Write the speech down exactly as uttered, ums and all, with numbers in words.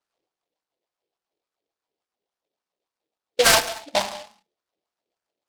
Eu acho que não.